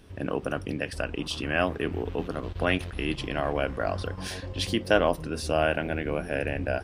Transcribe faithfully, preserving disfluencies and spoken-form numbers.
and open up index dot H T M L, it will open up a blank page in our web browser. Just keep that off to the side. I'm going to go ahead and uh,